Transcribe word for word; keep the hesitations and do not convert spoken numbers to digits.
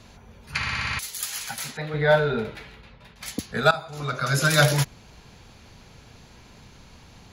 Aquí tengo ya el, el ajo, la cabeza de ajo.